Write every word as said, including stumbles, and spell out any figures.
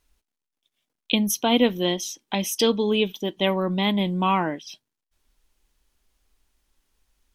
In spite of this, I still believed that there were men in Mars.